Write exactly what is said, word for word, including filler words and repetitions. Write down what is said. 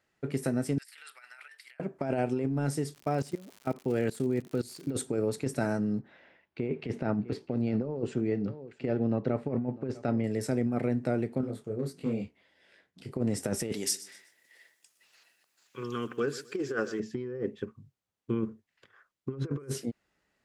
Lo que están haciendo es que los van a retirar para darle más espacio a poder subir pues los juegos que están que, que están pues poniendo o subiendo, que de alguna otra forma pues también les sale más rentable con los juegos que, que con estas series. No, pues quizás sí, sí, de hecho. Mm, No sé, pues Sí.